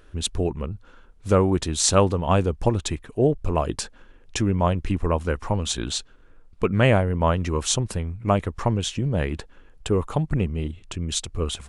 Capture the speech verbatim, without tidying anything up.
Miss Portman, though it is seldom either politic or polite to remind people of their promises, but may I remind you of something like a promise you made to accompany me to Mister Percival